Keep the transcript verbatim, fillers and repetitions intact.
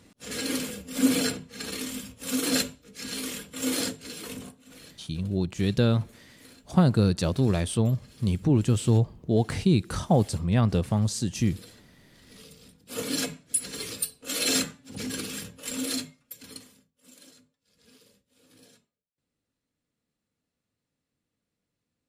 我觉得换个角度来说，你不如就说我可以靠怎么样的方式去